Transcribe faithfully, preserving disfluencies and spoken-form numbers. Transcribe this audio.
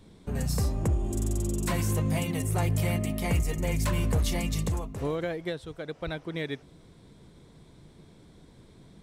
Alright guys, so kat depan aku ni ada